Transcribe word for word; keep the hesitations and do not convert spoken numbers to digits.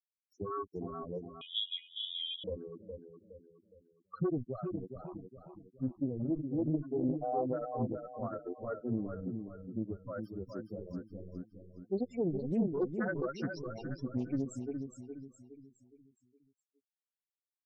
could have gotten it. You know, what do you think all that on that part? Why didn't I do the price of this? Because if you're you, you're actually trying to be